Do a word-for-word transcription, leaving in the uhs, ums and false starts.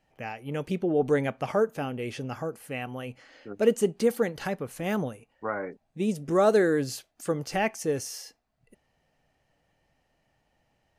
that. You know, people will bring up the Hart Foundation, the Hart family, sure. but it's a different type of family. Right. These brothers from Texas,